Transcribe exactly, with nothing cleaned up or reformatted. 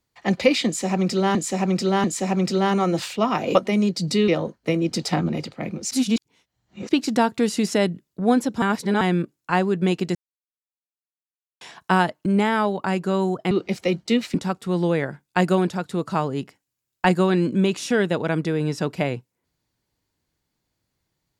And patients are having to learn, so having to learn, so having to learn on the fly what they need to do. They need to terminate a pregnancy. Did you speak to doctors who said, once upon a time, I would make a decision. Uh, now I go and if they do f- talk to a lawyer, I go and talk to a colleague. I go and make sure that what I'm doing is okay.